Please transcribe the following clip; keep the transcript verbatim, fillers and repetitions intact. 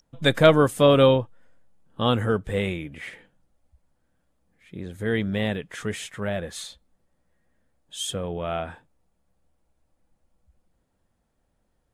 the cover photo on her page. She's very mad at Trish Stratus. So, uh...